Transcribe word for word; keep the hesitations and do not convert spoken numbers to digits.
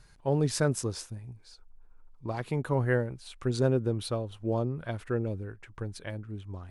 Only senseless things, lacking coherence, presented themselves one after another to Prince Andrew's mind.